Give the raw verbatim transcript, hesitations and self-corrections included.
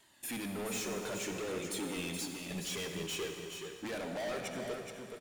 defeated North Shore Country Day two games in the championship. We had a large group of